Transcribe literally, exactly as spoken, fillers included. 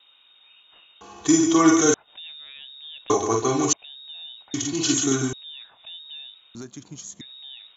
Ты только потому что техническое за технический